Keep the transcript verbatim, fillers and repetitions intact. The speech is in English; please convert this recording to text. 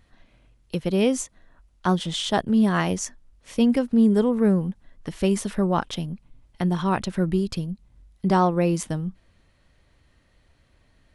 If it is, I'll just shut me eyes, think of me little Roon, the face of her watching, and the heart of her beating, and I'll raise them.